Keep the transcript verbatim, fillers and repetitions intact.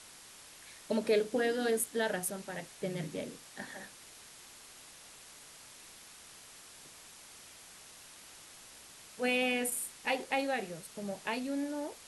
Como que el juego es la razón para tenerte ahí. Ajá. Pues hay, hay varios, como hay uno